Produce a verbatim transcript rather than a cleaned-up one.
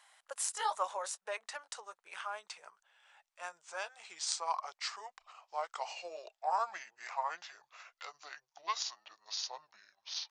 But still the horse begged him to look behind him. And then he saw a troop like a whole army behind him, and they glistened in the sunbeams.